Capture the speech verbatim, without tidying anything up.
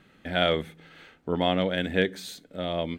have Romano and Hicks um,